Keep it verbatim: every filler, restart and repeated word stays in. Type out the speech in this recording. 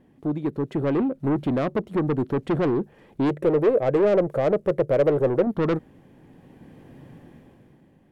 புதிய தொற்றுகளில் நூற்றி நாற்பத்தி ஒன்பது தொற்றுகள் ஏற்கனவே அடையாளம் காணப்பட்ட பரவல்களுடன் தொடர்